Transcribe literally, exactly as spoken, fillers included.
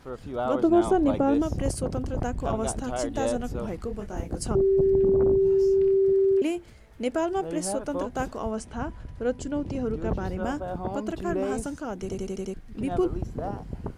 गत वर्ष नेपालमा प्रेस स्वतन्त्रताको अवस्था चिन्ताजनक भएको बताएको छ। नेपालमा प्रेस स्वतन्त्रताको अवस्था र चुनौतीहरूका बारेमा पत्रकार महासंघका अध्यक्ष विपुल